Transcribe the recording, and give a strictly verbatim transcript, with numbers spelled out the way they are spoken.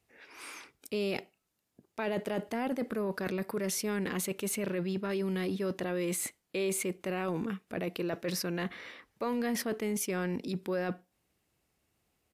Eh, para tratar de provocar la curación, hace que se reviva una y otra vez ese trauma, para que la persona ponga su atención y pueda